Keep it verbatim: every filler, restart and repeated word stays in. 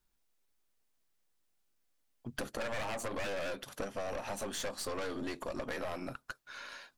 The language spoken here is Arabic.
بتختلف على حسب، ايوه، أيوة، بتختلف على حسب الشخص قريب ليك ولا بعيد عنك.